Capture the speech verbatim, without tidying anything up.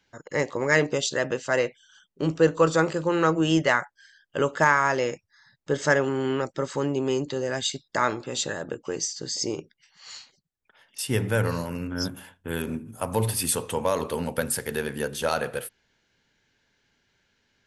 Ecco, magari mi piacerebbe fare un percorso anche con una guida locale per fare un approfondimento della città, mi piacerebbe questo, sì. Sì, è vero, non- ehm, a volte si sottovaluta, uno pensa che deve viaggiare per